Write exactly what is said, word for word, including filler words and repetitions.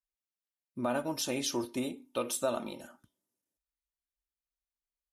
Van aconseguir sortir tots de la mina.